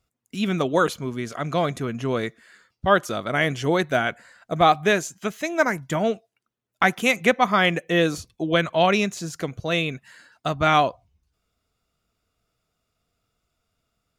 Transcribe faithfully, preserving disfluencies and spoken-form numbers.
even the worst movies, I'm going to enjoy parts of. And I enjoyed that about this. The thing that I don't, I can't get behind is when audiences complain about